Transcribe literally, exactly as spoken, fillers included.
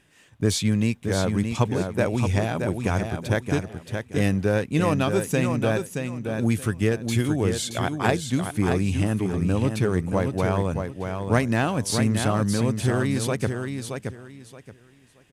This unique, this uh, unique republic uh, that we have, we've got to protect it. And, uh, you know, and, another, uh, thing, you know, another that thing that we forget, we too, forget was, too I, I do feel I, I he handled the military quite well. And right now, it seems our military is like a